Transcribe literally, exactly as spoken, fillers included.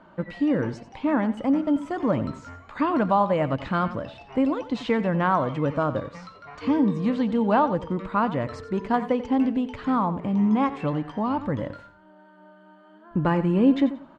Their peers, parents, and even siblings. Proud of all they have accomplished, they like to share their knowledge with others. Tens usually do well with group projects because they tend to be calm and naturally cooperative. By the age of